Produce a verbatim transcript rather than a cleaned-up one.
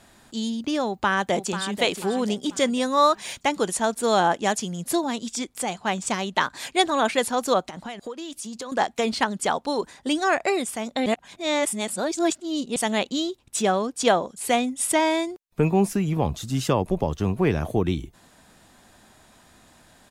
一六八的简讯费服务您一整年哦。单股的操作，邀请您做完一支再换下一档，认同老师的操作，赶快火力集中的跟上脚步。零二二三二呃三二一九九三三。本公司以往之绩效不保证未来获利。